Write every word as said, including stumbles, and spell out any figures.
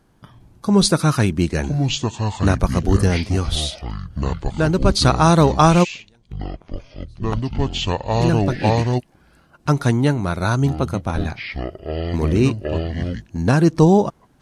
Kumusta ka, kaibigan? Kumusta ka, kaibigan? Napakabuti ng Diyos. Lalo pat sa araw-araw, lalo pat sa araw-araw, ang kanyang maraming pagkapala. Muli, narito